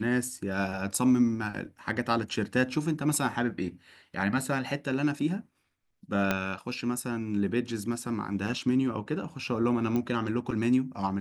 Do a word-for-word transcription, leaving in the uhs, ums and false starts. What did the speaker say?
ناس، يا تصمم حاجات على تيشيرتات. شوف انت مثلا حابب ايه. يعني مثلا الحته اللي انا فيها، بخش مثلا لبيجز مثلا ما عندهاش منيو او كده، اخش اقول لهم انا ممكن اعمل لكم المنيو او اعمل